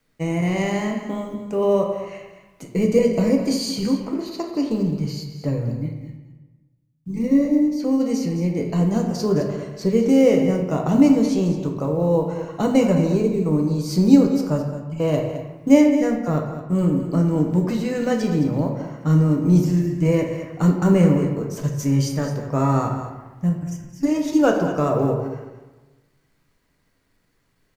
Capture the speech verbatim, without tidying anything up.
ねえ、ほんと。え、で、あれって白黒作品でしたよね。ねえ、そうですよね。で、あ、なんかそうだ。それで、なんか雨のシーンとかを、雨が見えるように墨を使って、ね、なんか、うん、あの、墨汁混じりの、あの、水で、あ、雨を撮影したとか、なんか撮影秘話とかを